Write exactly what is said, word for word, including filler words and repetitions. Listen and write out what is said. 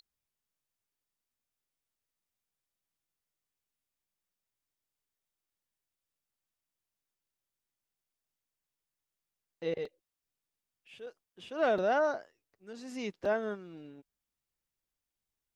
Eh, yo, yo la verdad, no sé si están